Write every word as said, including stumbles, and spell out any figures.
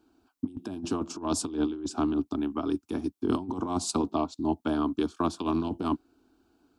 miten George Russell ja Lewis Hamiltonin välit kehittyy. Onko Russell taas nopeampi? Jos Russell on nopeampi,